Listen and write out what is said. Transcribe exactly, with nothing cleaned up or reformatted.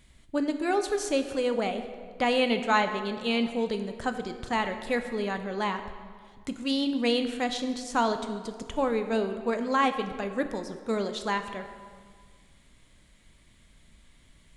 When the girls were safely away, Diana driving and Anne holding the coveted platter carefully on her lap, the green, rain-freshened solitudes of the Tory road were enlivened by ripples of girlish laughter.